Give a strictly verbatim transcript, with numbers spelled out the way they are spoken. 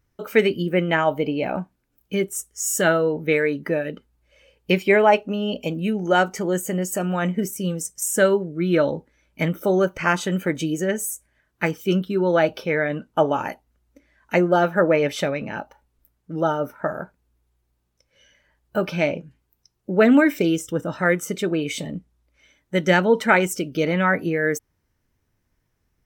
look for the Even Now video. It's so very good. If you're like me and you love to listen to someone who seems so real and full of passion for Jesus, I think you will like Karen a lot. I love her way of showing up. Love her. Okay, when we're faced with a hard situation, the devil tries to get in our ears